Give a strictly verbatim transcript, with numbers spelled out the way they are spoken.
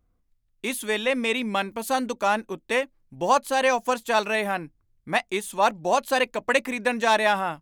ਇਸ ਵੇਲੇ ਮੇਰੀ ਮਨਪਸੰਦ ਦੁਕਾਨ ਉੱਤੇ ਬਹੁਤ ਸਾਰੇ ਔਫਰਜ਼ ਚੱਲ ਰਹੇ ਹਨ। ਮੈਂ ਇਸ ਵਾਰ ਬਹੁਤ ਸਾਰੇ ਕੱਪੜੇ ਖ਼ਰੀਦਣ ਜਾ ਰਿਹਾ ਹਾਂ।